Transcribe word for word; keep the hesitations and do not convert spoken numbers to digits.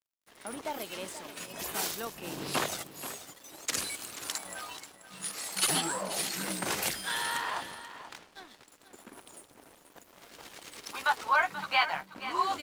Ahorita regreso. Estás bloqueado. We must work together.